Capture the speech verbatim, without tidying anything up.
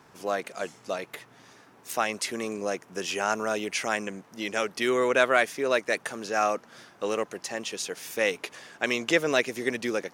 like a like fine-tuning like the genre you're trying to, you know, do or whatever, I feel like that comes out a little pretentious or fake. I mean, given like if you're going to do like a